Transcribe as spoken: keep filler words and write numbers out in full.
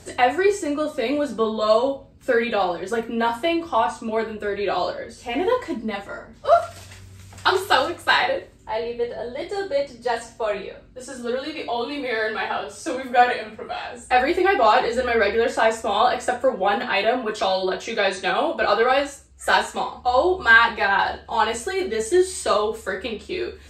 Every single thing was below thirty dollars. Like nothing cost more than thirty dollars. Canada could never. Ooh, I'm so excited. I leave it a little bit just for you. This is literally the only mirror in my house, so we've got to improvise. Everything I bought is in my regular size small, except for one item, which I'll let you guys know, but otherwise, size small. Oh my god. Honestly, this is so freaking cute.